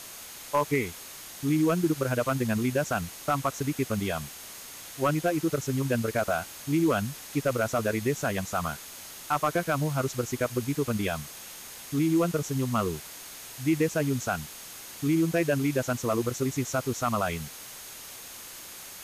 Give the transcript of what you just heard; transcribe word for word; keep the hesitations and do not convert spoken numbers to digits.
Oke. Li Yuan duduk berhadapan dengan Li Dasan, tampak sedikit pendiam. Wanita itu tersenyum dan berkata, Li Yuan, kita berasal dari desa yang sama. Apakah kamu harus bersikap begitu pendiam? Li Yuan tersenyum malu. Di desa Yunsan, Li Yuntai dan Li Dasan selalu berselisih satu sama lain.